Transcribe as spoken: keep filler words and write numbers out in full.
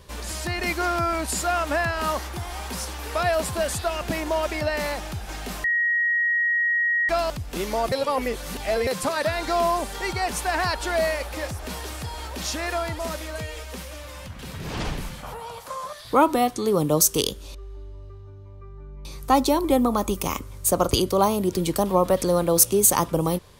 Sirigu somehow fails to stop Immobile. Immobile on me. Elliott tight angle. He gets the hat trick. Ciro Immobile. Robert Lewandowski. Tajam dan mematikan. Seperti itulah yang ditunjukkan Robert Lewandowski saat bermain